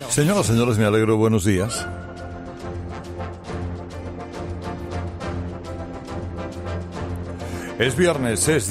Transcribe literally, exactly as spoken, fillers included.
Señoras, señores, me alegro. Buenos días. Es viernes, es